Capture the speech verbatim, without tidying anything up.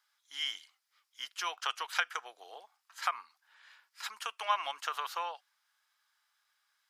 이. 이쪽 저쪽 살펴보고 삼. 삼 초 동안 멈춰서서